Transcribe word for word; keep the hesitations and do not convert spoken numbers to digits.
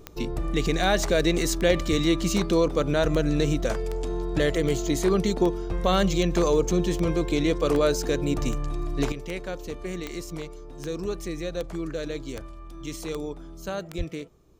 थी। लेकिन आज का दिन इस फ्लाइट के लिए किसी तौर पर नॉर्मल नहीं था। Flight M H three seventy को पाँच घंटों और चौंतीस मिनटों के लिए परवाज करनी थी, लेकिन टेक ऑफ से पहले इसमें ज़रूरत से ज़्यादा फ्यूल डाला गया, जिससे वो सात घंटे